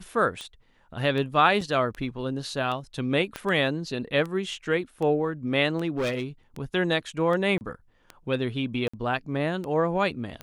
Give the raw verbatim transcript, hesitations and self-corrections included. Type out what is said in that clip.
First, I have advised our people in the South to make friends in every straightforward, manly way with their next-door neighbor, whether he be a black man or a white man.